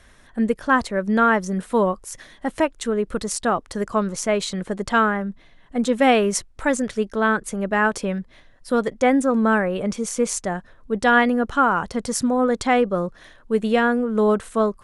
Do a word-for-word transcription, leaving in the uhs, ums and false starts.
and the clatter of knives and forks effectually put a stop to the conversation for the time, and Gervase, presently glancing about him, saw that Denzil Murray and his sister were dining apart at a smaller table with young Lord Fulk